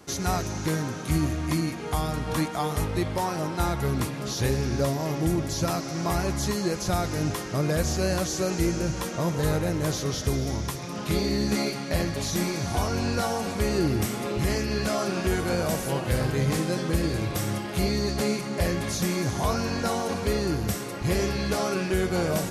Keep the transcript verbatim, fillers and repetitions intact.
Snakken giv I aldrig, aldrig bøjer nakken. Selvom utakt meget tid er takken. Når Lasse er så lille, og verden er så stor. Giv I altid holder ved. Held og lykke og få kærligheden med. Giv I altid holder ved. Held og lykke og